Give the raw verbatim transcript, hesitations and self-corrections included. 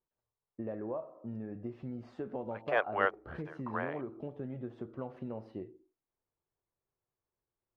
La loi ne définit cependant pas avec précision le contenu de ce plan financier.